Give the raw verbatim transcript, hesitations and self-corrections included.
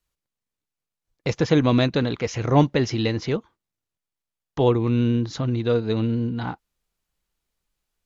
Este es el momento en el que se rompe el silencio por un sonido de una